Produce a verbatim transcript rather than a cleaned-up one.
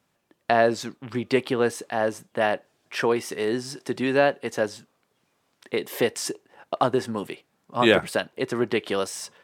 as ridiculous as that choice is to do that, it's as it fits uh, this movie one hundred percent. Yeah. It's a ridiculous